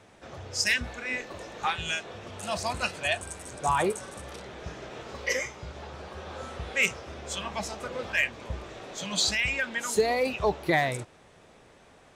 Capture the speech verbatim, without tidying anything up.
Sempre al... no, stavolta al tre. Vai. Beh, sono abbastanza contento. Sono sei almeno. sei, ok.